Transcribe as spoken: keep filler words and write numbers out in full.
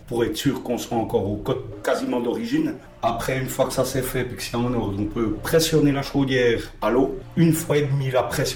pour être sûr qu'on soit encore au code quasiment d'origine. Après, une fois que ça s'est fait et que c'est en ordre, on peut pressionner la chaudière à l'eau. Une fois et demie la pression